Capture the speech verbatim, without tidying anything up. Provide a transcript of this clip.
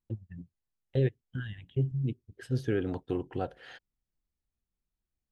Evet, aynen, kesinlikle kısa süreli mutluluklar.